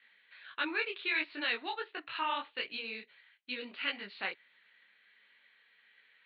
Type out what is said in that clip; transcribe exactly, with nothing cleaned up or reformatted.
I'm really curious to know, what was the path that you you intended to take?